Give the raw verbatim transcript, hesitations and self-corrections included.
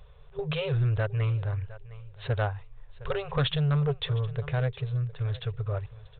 Who gave him that name then? Said I, putting question number two of the catechism to Mister Pegori.